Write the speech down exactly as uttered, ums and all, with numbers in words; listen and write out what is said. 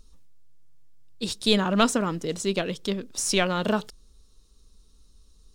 ikke i nærmeste fremtid, sikkert ikke sikkert den rett